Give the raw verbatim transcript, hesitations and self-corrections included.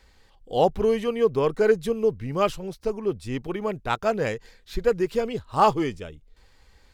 অপ্রয়োজনীয় দরকারের জন্য বীমা সংস্থাগুলো যে পরিমাণ টাকা নেয় সেটা দেখে আমি হাঁ হয়ে যাই।